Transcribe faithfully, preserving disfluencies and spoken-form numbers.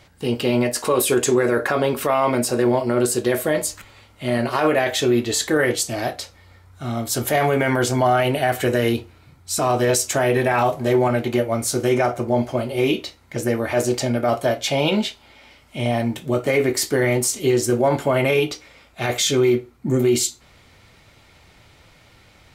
thinking it's closer to where they're coming from and so they won't notice a difference. And I would actually discourage that. Um, some family members of mine, after they saw this, tried it out, and they wanted to get one, so they got the one point eight because they were hesitant about that change. And what they've experienced is the one point eight actually released